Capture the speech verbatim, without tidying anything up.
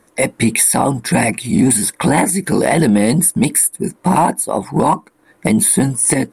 Epic soundtrack uses classical elements mixed with parts of rock and synthesizer.